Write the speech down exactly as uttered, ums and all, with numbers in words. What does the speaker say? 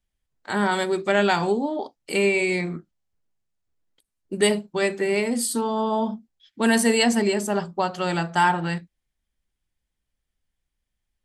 Ah, me fui para la U. eh, después de eso, bueno, ese día salí hasta las cuatro de la tarde.